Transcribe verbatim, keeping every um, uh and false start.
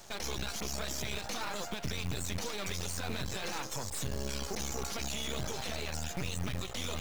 Csodálatos mesélet várat, mert létezik olyan, még a szemeddel láthatsz. Úgy fogd meg híradók helyet, nézd meg, hogy